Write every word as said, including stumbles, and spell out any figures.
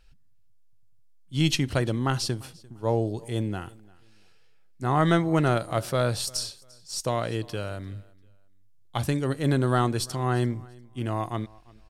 YouTube played a massive role in that. Now, I remember when I, I first started, um, I think in and around this time, you know, I'm